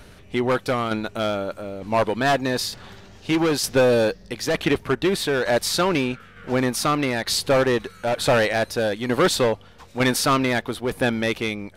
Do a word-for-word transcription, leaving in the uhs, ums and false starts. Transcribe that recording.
He worked on uh, uh, Marble Madness. He was the executive producer at Sony when Insomniac started, uh, sorry, at uh, Universal when Insomniac was with them making